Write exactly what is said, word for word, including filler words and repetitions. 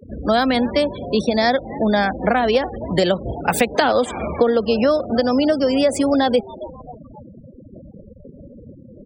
nuevamente y generar una rabia de los afectados con lo que yo denomino que hoy día ha sido una